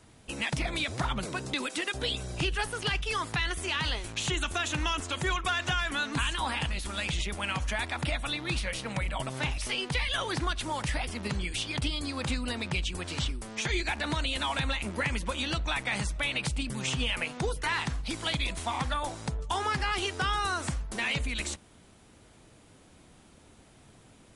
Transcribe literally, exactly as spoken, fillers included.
Now tell me your problems, but do it to the beat. He dresses like you on Fantasy Island. She's a fashion monster fueled by diamonds. I know how this relationship went off track. I've carefully researched and weighed all the facts. See, J-Lo is much more attractive than you. She a ten, you a two, let me get you a tissue. Sure, you got the money and all them Latin Grammys, but you look like a Hispanic Steve Buscemi. Who's that? He played in Fargo. Oh my God, he does. Now, if you'll excuse